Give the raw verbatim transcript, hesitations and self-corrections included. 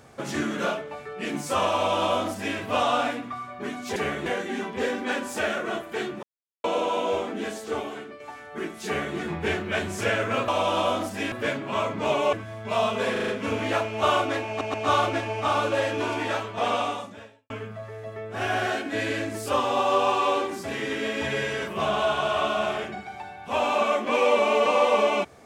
Judah, in songs divine, with cherubim and seraphim, harmonious join. With cherubim and seraphim, divine harmony. Hallelujah, amen, amen, hallelujah, amen. And in songs divine, harmony.